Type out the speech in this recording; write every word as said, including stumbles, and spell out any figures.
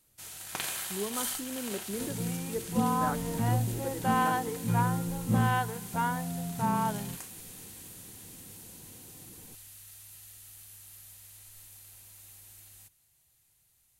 Nur Maschinen mit mindestens vier Triebwerken dürfen über den Atlantik fahren.